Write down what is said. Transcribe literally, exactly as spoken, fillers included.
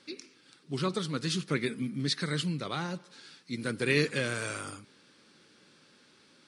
vosaltres mateixos, perquè més que res un debat, intentaré... Eh,